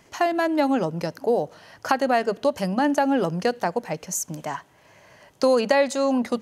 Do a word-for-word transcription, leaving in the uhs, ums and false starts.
팔만 명을 넘겼고 카드 발급도 백만 장을 넘겼다고 밝혔습니다. 또 이달 중